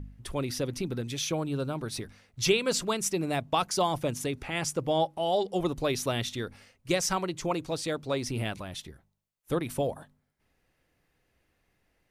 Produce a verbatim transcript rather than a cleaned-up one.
twenty seventeen, but I'm just showing you the numbers here. Jameis Winston and that Bucs offense, they passed the ball all over the place last year. Guess how many twenty-plus yard plays he had last year? thirty-four.